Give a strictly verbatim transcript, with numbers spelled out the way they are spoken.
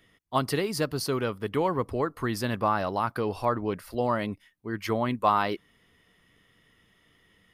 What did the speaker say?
On today's episode of The Door Report, presented by Alaco Hardwood Flooring, we're joined by